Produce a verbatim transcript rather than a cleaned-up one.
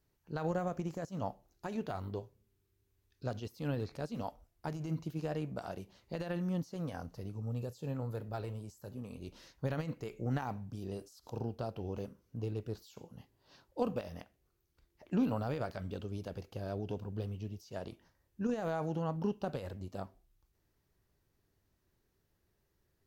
lavorava per i casinò, aiutando la gestione del casinò ad identificare i bari, ed era il mio insegnante di comunicazione non verbale negli Stati Uniti, veramente un abile scrutatore delle persone. Orbene, lui non aveva cambiato vita perché aveva avuto problemi giudiziari, lui aveva avuto una brutta perdita.